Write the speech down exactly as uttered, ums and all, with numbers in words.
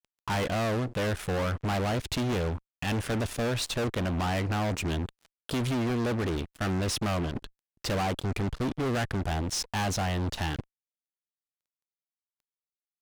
I owe, therefore, my life to you, and for the first token of my acknowledgment, give you your liberty from this moment, till I can complete your recompense as I intend.